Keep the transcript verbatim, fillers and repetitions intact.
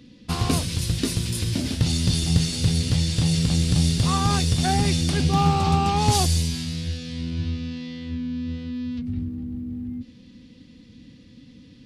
I hate people!